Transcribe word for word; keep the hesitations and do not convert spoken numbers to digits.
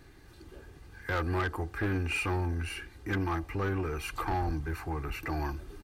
Add Michael Penn's songs in my playlist Calm Before the Storm.